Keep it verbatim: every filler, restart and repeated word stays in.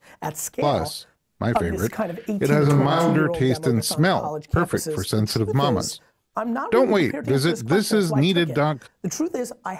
At scale, plus, my favorite, kind of it has a milder taste and smell, perfect for sensitive mamas. I'm not Don't really wait, visit this is needed dot com. The truth is, I